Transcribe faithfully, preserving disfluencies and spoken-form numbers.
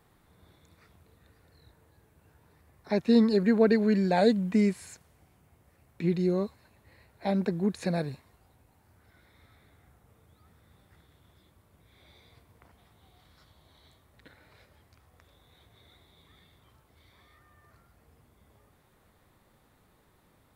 I think everybody will like this video and the good scenery.